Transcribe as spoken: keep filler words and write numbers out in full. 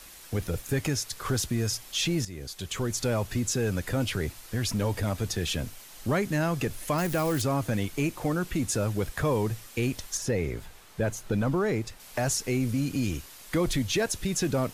With the thickest, crispiest, cheesiest Detroit-style pizza in the country, there's no competition. Right now, get five dollars off any eight-corner pizza with code eight save. That's the number eight, S A V E. Go to jets pizza dot